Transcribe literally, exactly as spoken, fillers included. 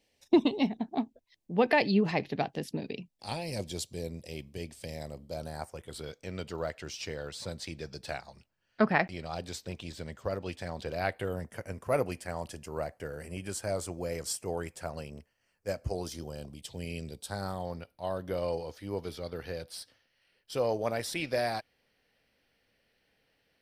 Yeah. What got you hyped about this movie? I have just been a big fan of Ben Affleck as a in the director's chair since he did The Town. Okay. You know, I just think he's an incredibly talented actor and incredibly talented director, and he just has a way of storytelling that pulls you in between The Town, Argo, a few of his other hits. So when I see that,